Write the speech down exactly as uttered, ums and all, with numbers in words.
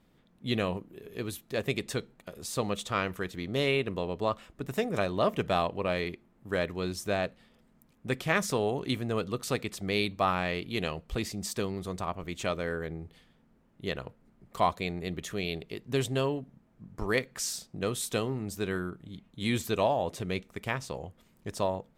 you know, it was, I think it took so much time for it to be made and blah, blah, blah. But the thing that I loved about what I read was that the castle, even though it looks like it's made by, you know, placing stones on top of each other and, you know, caulking in between, it, there's no bricks, no stones that are used at all to make the castle. It's all